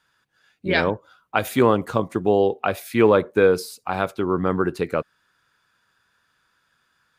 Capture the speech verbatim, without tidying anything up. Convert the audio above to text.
You yeah. know, I feel uncomfortable. I feel like this. I have to remember to take out.